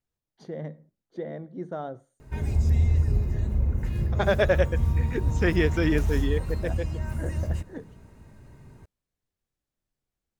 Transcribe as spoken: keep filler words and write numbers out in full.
चैन चैन की सांस। सही है, सही है, सही है।